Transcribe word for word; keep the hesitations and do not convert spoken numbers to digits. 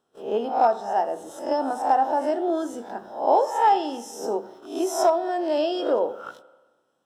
Ele pode usar as escamas para fazer música. Ouça isso! Que som maneiro!